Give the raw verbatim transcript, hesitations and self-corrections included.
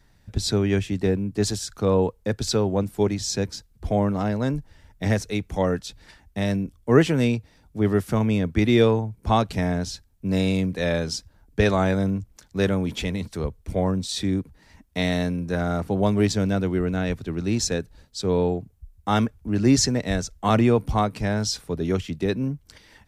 Episode Yoshi did. This is called episode one forty-six, Porn Island. It has eight parts. And originally, we were filming a video podcast named as Bell Island. Later on, we changed it into a porn soup. And uh, for one reason or another, we were not able to release it. So I'm releasing it as audio podcast for the Yoshi Didn't.